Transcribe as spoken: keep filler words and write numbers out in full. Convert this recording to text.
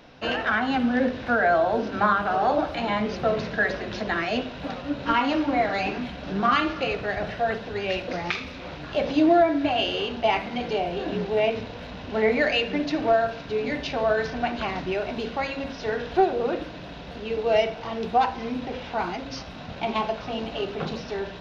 I am Ruth Burrells, model and spokesperson tonight. I am wearing my favorite of her three aprons. If you were a maid back in the day, you would wear your apron to work, do your chores and what have you, and before you would serve food, you would unbutton the front and have a clean apron to serve